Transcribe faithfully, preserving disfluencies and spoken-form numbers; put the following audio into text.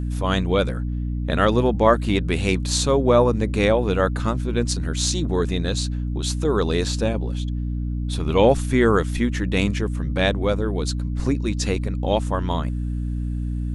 fine weather, and our little barkie had behaved so well in the gale that our confidence in her seaworthiness was thoroughly established, so that all fear of future danger from bad weather was completely taken off our mind.